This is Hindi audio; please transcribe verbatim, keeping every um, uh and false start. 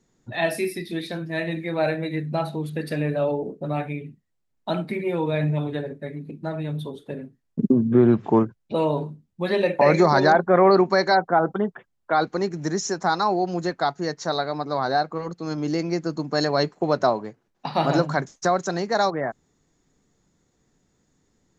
ऐसी सिचुएशन है जिनके बारे में जितना सोचते चले जाओ उतना ही अंत ही नहीं होगा इनका। मुझे लगता है कि कितना भी हम सोचते रहे बिल्कुल। तो मुझे लगता है और कि जो वो। हजार करोड़ रुपए का काल्पनिक काल्पनिक दृश्य था ना, वो मुझे काफी अच्छा लगा। मतलब हजार करोड़ तुम्हें मिलेंगे तो तुम पहले वाइफ को बताओगे, मतलब खर्चा वर्चा नहीं कराओगे यार।